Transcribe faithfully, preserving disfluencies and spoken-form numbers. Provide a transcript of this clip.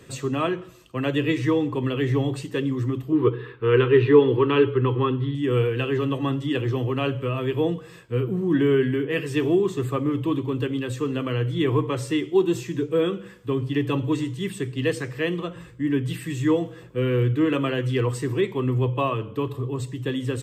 national. On a des régions comme la région Occitanie où je me trouve, euh, la région Rhône-Alpes-Normandie, euh, la région Normandie, la région Rhône-Alpes-Aveyron, euh, où le, le R zéro, ce fameux taux de contamination de la maladie, est repassé au-dessus de un, donc il est en positif, ce qui laisse à craindre une diffusion euh, de la maladie. Alors c'est vrai qu'on ne voit pas d'autres hospitalisations